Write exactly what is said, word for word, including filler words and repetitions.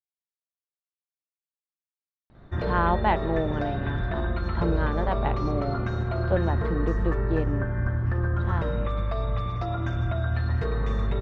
เช้า แปด โมง อะไรอย่างเงี้ยค่ะ ทำงานตั้งแต่ แปด โมง จนแบบถึงดึก ๆ เย็น ใช่